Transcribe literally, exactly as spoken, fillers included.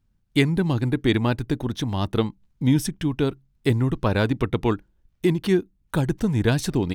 എന്റെ മകന്റെ പെരുമാറ്റത്തെക്കുറിച്ച് മാത്രം മ്യൂസിക് ട്യൂട്ടർ എന്നോട് പരാതിപ്പെട്ടപ്പോൾ എനിക്ക് കടുത്ത നിരാശ തോന്നി.